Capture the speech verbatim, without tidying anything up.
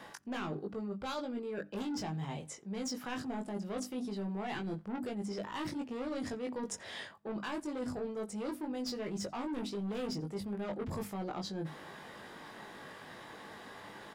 Nou, op een bepaalde manier eenzaamheid. Mensen vragen me altijd, wat vind je zo mooi aan het boek? En het is eigenlijk heel ingewikkeld om uit te leggen, omdat heel veel mensen daar iets anders in lezen. Dat is me wel opgevallen als een...